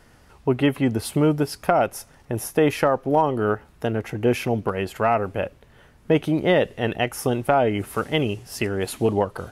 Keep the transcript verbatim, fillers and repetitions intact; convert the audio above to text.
will give you the smoothest cuts and stay sharp longer than a traditional brazed router bit, making it an excellent value for any serious woodworker.